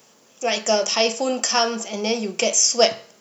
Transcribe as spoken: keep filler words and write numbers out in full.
like a typhoon comes and then you get swept